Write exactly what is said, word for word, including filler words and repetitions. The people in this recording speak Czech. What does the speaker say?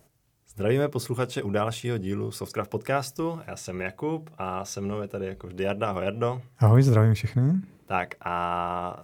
Zdravíme posluchače u dalšího dílu Softcraft podcastu. Já jsem Jakub a se mnou je tady jako vždy Jarda. Ahoj Jardo. Ahoj, zdravím všechny. Tak a